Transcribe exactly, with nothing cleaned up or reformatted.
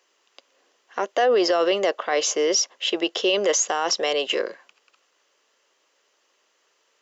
After resolving the crisis, she became the star's manager.